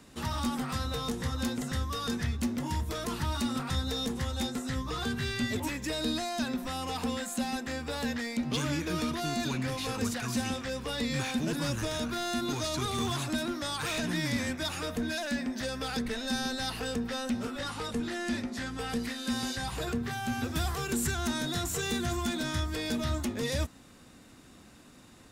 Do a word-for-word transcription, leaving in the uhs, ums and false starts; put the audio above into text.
على طول الزمان وفرحة على طول الزمان تجلى الفرح والسعد باني ونور القمر شعشع بضيع لفى بالغرام واحلى المعاني بحفل جمع كل الأحبة بحفل جمع كل الأحبة بعرس الأصيلة والأميرة